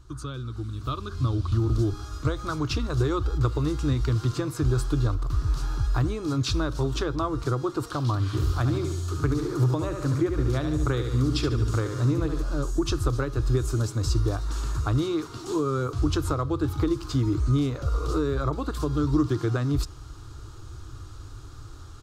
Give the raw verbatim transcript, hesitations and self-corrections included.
социально-гуманитарных наук ЮрГУ. Проектное обучение дает дополнительные компетенции для студентов. Они начинают получать навыки работы в команде, они выполняют конкретный реальный проект, не учебный проект, они учатся брать ответственность на себя, они э, учатся работать в коллективе, не э, работать в одной группе, когда они все